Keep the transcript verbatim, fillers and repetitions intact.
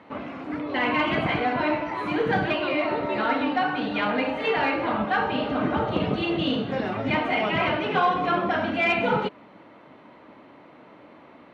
大家一齊入去小鎮影院，我與 Duffy 遊歷之旅同 Duffy 同 Cookie 見面，一齊加入呢個咁特別嘅 Cookie。